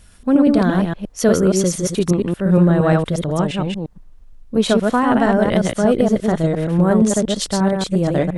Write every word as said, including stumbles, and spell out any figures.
When we die, so at least says the student for whom my wife does the washing, we shall fly about as light as a feather from one such a star to the other,